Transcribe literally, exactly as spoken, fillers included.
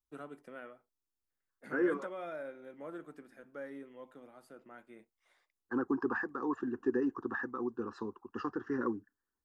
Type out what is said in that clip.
رهاب اجتماعي بقى. وانت ايوه. بقى المواد اللي كنت بتحبها ايه؟ المواقف اللي حصلت معاك ايه؟ انا كنت بحب قوي في الابتدائي، كنت بحب قوي الدراسات، كنت شاطر فيها قوي.